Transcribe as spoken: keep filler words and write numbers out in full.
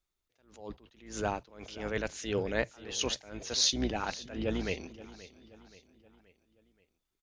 È talvolta utilizzato anche in relazione alle sostanze assimilate dagli alimenti.